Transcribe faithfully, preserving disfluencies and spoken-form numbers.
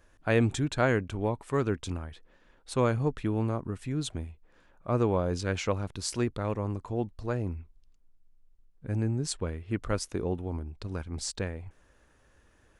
I am too tired to walk further tonight, so I hope you will not refuse me. Otherwise I shall have to sleep out on the cold plain." And in this way he pressed the old woman to let him stay.